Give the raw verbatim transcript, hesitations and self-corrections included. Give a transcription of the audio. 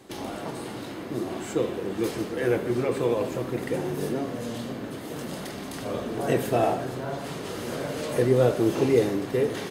No, solo, era più grosso l'osso che il cane, no? E fa, è arrivato un cliente